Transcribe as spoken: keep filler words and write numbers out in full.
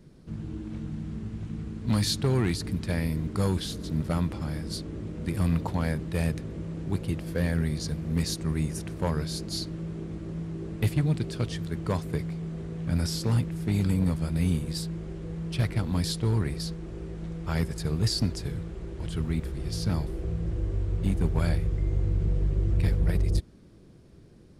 My stories contain ghosts and vampires, the unquiet dead, wicked fairies and mist-wreathed forests. If you want a touch of the gothic and a slight feeling of unease, check out my stories, either to listen to or to read for yourself. Either way, get ready to